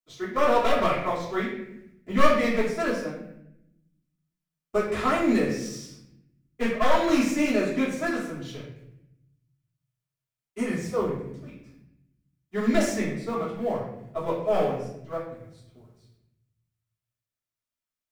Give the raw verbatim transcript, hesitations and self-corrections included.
the street. You ought to help everybody across the street. And you ought to be a good citizen. But kindness, if only seen as good citizenship, it is so incomplete. You're missing so much more of what Paul is directing us towards.